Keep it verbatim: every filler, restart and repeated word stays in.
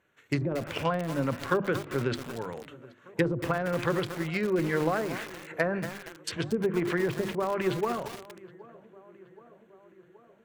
He's got a plan and a purpose for this world. He has a plan and a purpose for you and your life, and specifically for your sexuality as well.